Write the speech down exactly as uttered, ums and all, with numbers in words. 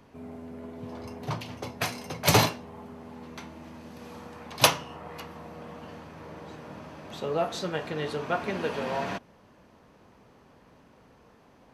So that's the mechanism back in the door.